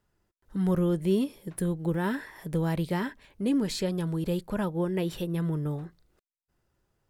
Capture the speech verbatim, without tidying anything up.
Mũrũthi, thungura, thwariga nĩ imwe cia nyamũ iria ikoragwo na ihenya mũno.